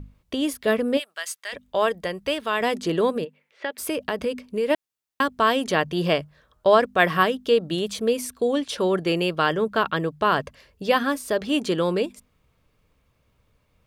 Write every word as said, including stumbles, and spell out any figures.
छत्तीसगढ़ में बस्तर और दंतेवाड़ा जिलों में सबसे अधिक निरक्षरता पाई जाती है और पढ़ाई के बीच में स्कूल छोड़ देने वालों का अनुपात यहाँ सभी जिलों में